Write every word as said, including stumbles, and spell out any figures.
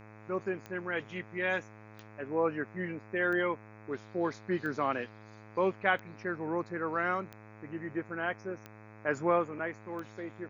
built-in Simrad G P S, as well as your Fusion stereo with four speakers on it. Both captain chairs will rotate around to give you different access, as well as a nice storage space here